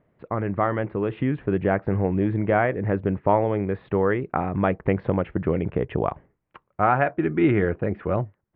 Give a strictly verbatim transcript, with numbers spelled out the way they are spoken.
on environmental issues for the Jackson Hole News and Guide and has been following this story. Uh, Mike, thanks so much for joining K H O L. Uh, happy to be here. Thanks, Will.